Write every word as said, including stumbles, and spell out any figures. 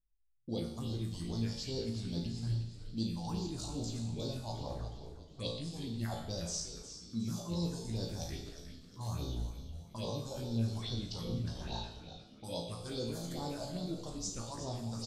والقلق والإخفاء في المدينة من غير خوف ولا مطر. فقيل لابن عباس: ما أراد إلى ذلك؟ قال: أراد أن لا يحرج أمته. وقد دل ذلك على أنه قد استقر عند